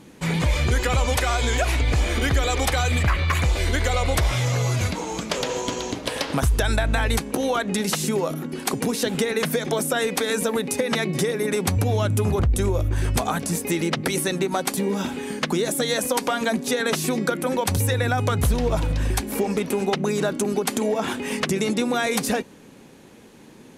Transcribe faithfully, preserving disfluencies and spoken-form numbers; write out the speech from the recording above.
My standard alipua dilishua kupusha geli vepo saipeza retain ya geli lipua tungotua ma artist libise ndi matua kuyesa yeso panga nchele sugar tungo psele la patua fumbi tungo bwira tungotua tilindi mwaicha